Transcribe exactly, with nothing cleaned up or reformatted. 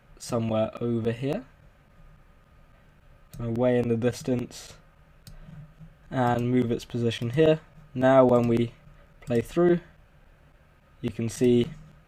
somewhere over here, so way in the distance, and move its position here. Now when we play through, you can see